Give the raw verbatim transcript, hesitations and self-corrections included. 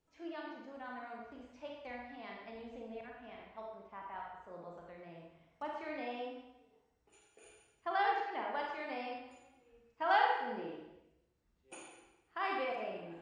too young to do it on their own, please take their hand and using their hand, help them tap out the syllables of their name. What's your name? Hello, Gina. What's your name? Hello, Cindy. Hi, James.